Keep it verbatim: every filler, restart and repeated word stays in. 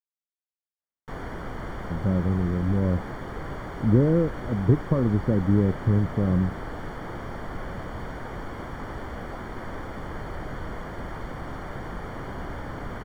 Dive in a little more. There, a big part of this idea came from